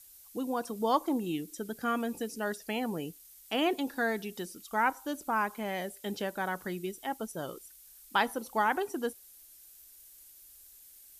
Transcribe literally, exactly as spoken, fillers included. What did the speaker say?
We want to welcome you to the Common Sense Nurse family and encourage you to subscribe to this podcast and check out our previous episodes. By subscribing to this